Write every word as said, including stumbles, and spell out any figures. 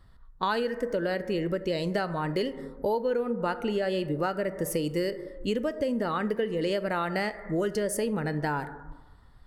ஆயிரத்தி தொள்ளாயிரத்தி எழுபத்தி ஐந்தாம் ஆண்டில் ஓபரோன் பாக்லியாயை விவாகரத்து செய்து இருபத்தைந்து ஆண்டுகள் இளையவரான வோல்டர்ஸை மணந்தார்.